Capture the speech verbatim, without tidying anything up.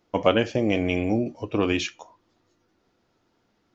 aparecen en ningún otro disco.